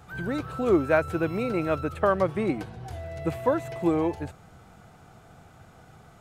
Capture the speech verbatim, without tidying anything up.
three clues as to the meaning of the term Aviv. The first clue is